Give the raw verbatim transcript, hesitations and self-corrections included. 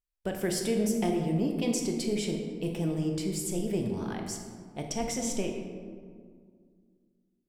But for students at a unique institution, it can lead to saving lives. At Texas State